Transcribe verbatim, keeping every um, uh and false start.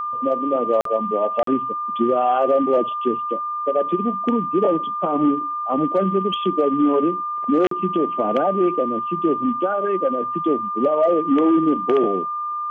nabinaga akambo afarisa kuti varambo vachitesta. Saka tiri kukurudzira kuti pamwe hamukwanise kusvika nyore newe city of Harare kana city of Mutare kana city of Bulawayo iwe une boho.